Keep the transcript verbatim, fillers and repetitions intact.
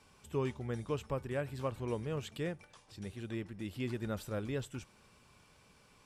στο Οικουμενικός Πατριάρχης Βαρθολομαίος και συνεχίζονται οι επιτυχίες για την Αυστραλία στους